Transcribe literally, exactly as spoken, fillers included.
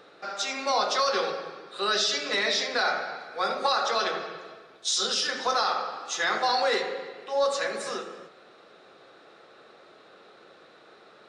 经贸交流和新联新的文化交流，持续扩大全方位、多层次